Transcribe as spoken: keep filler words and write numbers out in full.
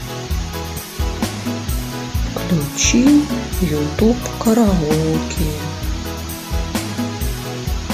Включи ютуб караоке.